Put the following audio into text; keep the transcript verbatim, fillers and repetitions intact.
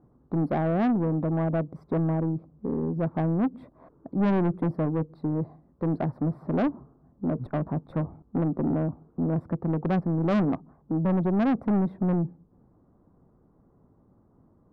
ድምጻውያን ወይም ደግሞ አዳዲስ ጀማሪ ዘፋኞች የሌሎችን ሰዎች ድምጽ አስመስለው መጫወታቸው ምንድነው የሚያስከትለው ጉዳት የሚለው ነው በመጀመሪያ ትንሽ ምን